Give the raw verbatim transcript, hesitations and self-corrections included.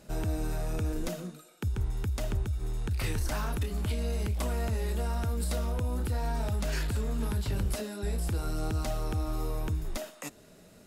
Cause I've been kicked when I'm so down, too much until it's numb.